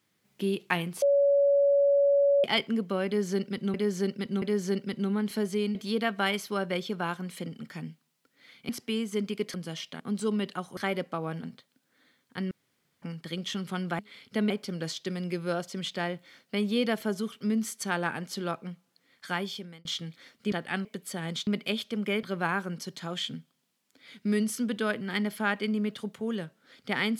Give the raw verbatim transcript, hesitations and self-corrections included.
G eins. Die alten Gebäude sind mit, sind, mit, sind mit Nummern versehen, jeder weiß, wo er welche Waren finden kann. In B sind die Getreidestand und somit auch Getreidebauern und an dringt schon von weit damit das Stimmengewirr aus dem Stall, wenn jeder versucht, Münzzahler anzulocken. Reiche Menschen, die statt an bezahlen, mit echtem Geld ihre Waren zu tauschen. Münzen bedeuten eine Fahrt in die Metropole. Der einzige